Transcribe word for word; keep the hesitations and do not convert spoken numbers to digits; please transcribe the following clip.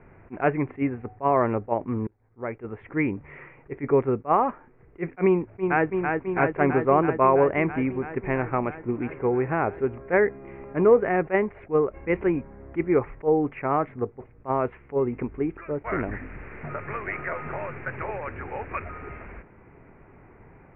And as you can see, there's a bar on the bottom right of the screen. If you go to the bar, if I mean, as, as, as time goes on, the bar will empty, depending on how much blue leaf gold we have. So it's very, and those events will basically give you a full charge, so the bar is fully complete. But you know, the blue eco caused the door to open.